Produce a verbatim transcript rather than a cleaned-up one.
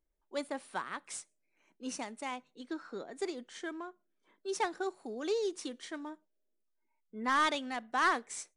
With a fox? 你想在一个盒子里吃吗？你想和狐狸一起吃吗？ Not in a box,